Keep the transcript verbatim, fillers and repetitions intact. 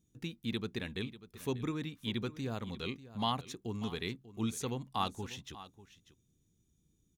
ഇരുപത്തിരണ്ടിൽ ഫെബ്രുവരി ഇരുപത്തിയാറ് മുതൽ മാർച്ച് ഒന്ന് വരെ ഉത്സവം ആഘോഷിച്ചു.